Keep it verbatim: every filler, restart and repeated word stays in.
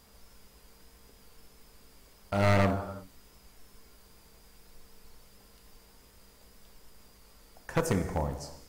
Um, cutting points.